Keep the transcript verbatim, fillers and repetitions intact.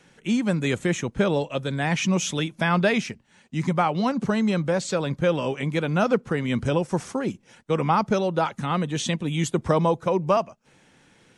even the official pillow of the National Sleep Foundation. You can buy one premium best-selling pillow and get another premium pillow for free. Go to my pillow dot com and just simply use the promo code Bubba.